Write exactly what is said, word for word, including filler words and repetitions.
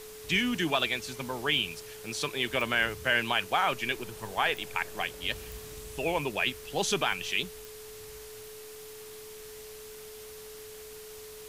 do do well against is the Marines, and something you've got to bear in mind. Wow, Jynut with a variety pack right here. Thor on the way, plus a Banshee.